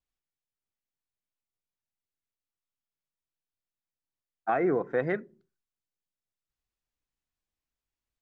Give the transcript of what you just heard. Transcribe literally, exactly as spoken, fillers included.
ايوه فاهم.